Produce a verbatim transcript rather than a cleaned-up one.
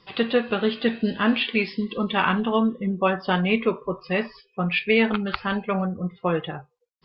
berichteten anschließend unter anderem im Bolzaneto-Prozess von schweren Misshandlungen und Folter.